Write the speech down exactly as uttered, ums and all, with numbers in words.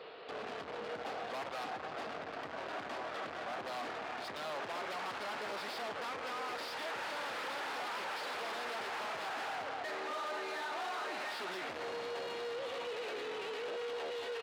Barda. Barda, snel. Barda maakt ruimte voor zichzelf. Barda, schitterend. Subliem.